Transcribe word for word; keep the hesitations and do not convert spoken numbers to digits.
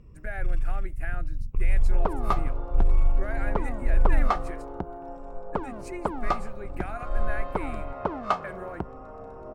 It's bad when Tommy Townsend's dancing off the field, right? I mean, yeah, they were just. The Chiefs basically got up in that game and were like,